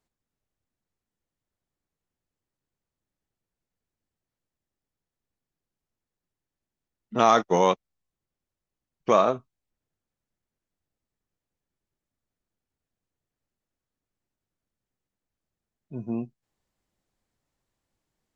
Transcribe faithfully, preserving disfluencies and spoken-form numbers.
Ah, gosto, claro. Uhum.